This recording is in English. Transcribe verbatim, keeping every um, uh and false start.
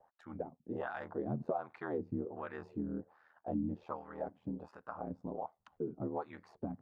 tuned out. Yeah, I agree. I'm, so I'm curious, you, what is your initial reaction just at the highest level, or what you expect